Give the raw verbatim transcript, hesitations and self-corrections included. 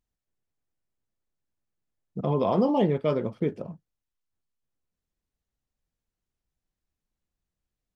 なるほど。アノマリのカードが増えた。